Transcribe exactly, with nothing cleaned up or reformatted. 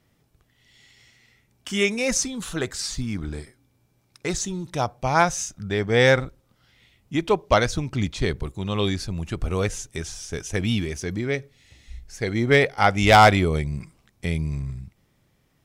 Quien es inflexible es incapaz de ver, y esto parece un cliché porque uno lo dice mucho, pero es, es se, se vive, se vive, se vive a diario en, en,